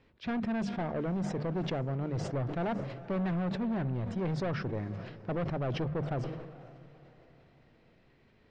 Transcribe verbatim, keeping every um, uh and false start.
چند تن از فعالان ستاد جوانان اصلاح طلب به نهادهای امنیتی احضار شده‌اند و با توجه به فضا